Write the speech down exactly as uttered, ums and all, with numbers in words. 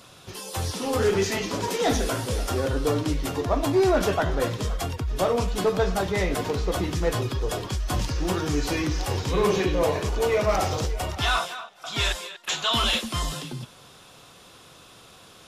Szczury, myszyczki, to mówiłem, że tak było. Pierdolniki, kurwa, mówiłem, że tak będzie. Warunki do beznadziei, po sto pięć metrów stoi. Szczury, myszyństwo, wróży to, chuja was. Ja pierdolę.